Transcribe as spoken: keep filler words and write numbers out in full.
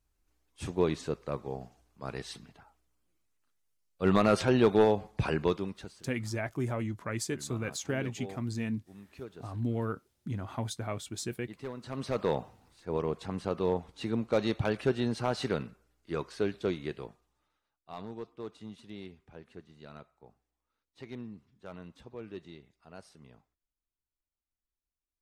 죽어 있었다고 말했습니다. 얼마나 살려고 발버둥 쳤을까? To exactly how you price it, so that strategy comes in uh, more, you know, house to house specific. 이태원 참사도 세월호 참사도 지금까지 밝혀진 사실은 역설적이게도 아무것도 진실이 밝혀지지 않았고 책임자는 처벌되지 않았으며